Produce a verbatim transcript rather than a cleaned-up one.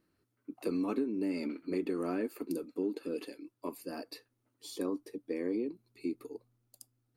The modern name may derive from the bull totem of that Celtiberian people.